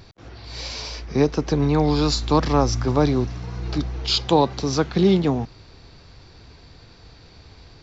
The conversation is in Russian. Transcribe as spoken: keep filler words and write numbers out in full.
Это ты мне уже сто раз говорил. Ты что-то заклинил.